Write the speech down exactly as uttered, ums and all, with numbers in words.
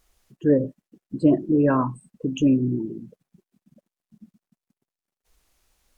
drift gently off to dreamland.